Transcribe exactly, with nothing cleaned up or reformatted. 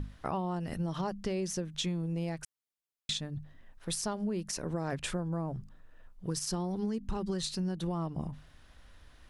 On in the hot days of June, the explanation, for some weeks arrived from Rome, was solemnly published in the Duomo.